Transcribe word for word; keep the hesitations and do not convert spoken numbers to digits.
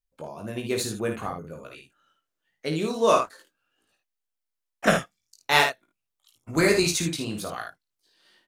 ball, and then he gives his win probability. And you look at where these two teams are.